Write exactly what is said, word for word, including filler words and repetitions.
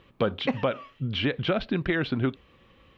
But but J- Justin Pearson, who